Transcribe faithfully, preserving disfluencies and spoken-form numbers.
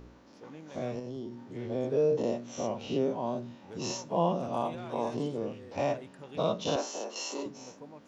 And remember that from here on, it's all about owning your pet, not just as it.